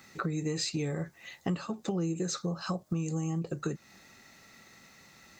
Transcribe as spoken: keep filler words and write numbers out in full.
degree this year, and hopefully this will help me land a good